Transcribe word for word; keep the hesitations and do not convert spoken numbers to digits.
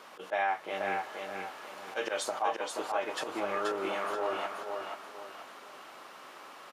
back and, and adjust the hop just like it took you in a really